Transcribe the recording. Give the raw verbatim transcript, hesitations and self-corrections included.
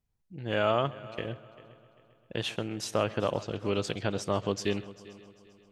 Ja, okay. Ich finde Starkiller auch sehr cool, deswegen kann ich es nachvollziehen.